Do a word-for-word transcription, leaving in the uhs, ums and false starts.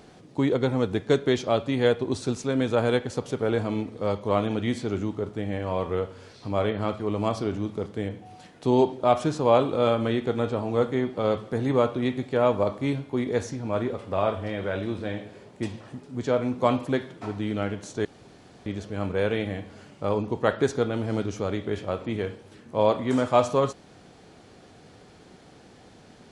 कोई अगर हमें दिक्कत पेश आती है तो उस सिलसिले में ज़ाहिर है कि सबसे पहले हम कुरान मजीद से रुजू करते हैं और हमारे यहाँ के उलमा से रुजू करते हैं। तो आपसे सवाल आ, मैं ये करना चाहूँगा कि आ, पहली बात तो ये कि क्या वाकई कोई ऐसी हमारी अक़दार हैं, वैल्यूज़ हैं कि which are in conflict with the United state जिसमें हम रह रहे हैं, आ, उनको प्रैक्टिस करने में हमें दुश्वारी पेश आती है। और ये मैं ख़ास तौर